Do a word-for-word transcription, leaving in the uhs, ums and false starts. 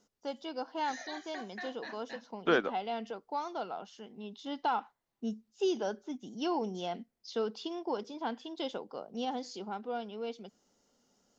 在这个黑暗空间里面，这首歌是从一排亮着光的老师。你知道，你记得自己幼年时候听过，经常听这首歌，你也很喜欢，不知道你为什么